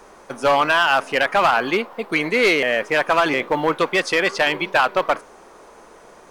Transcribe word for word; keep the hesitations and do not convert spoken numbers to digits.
zona a Fieracavalli, e quindi eh, Fieracavalli con molto piacere ci ha invitato a partecipare